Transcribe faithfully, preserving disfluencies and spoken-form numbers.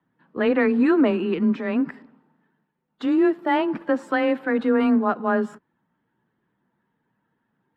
Later you may eat and drink. Do you thank the slave for doing what was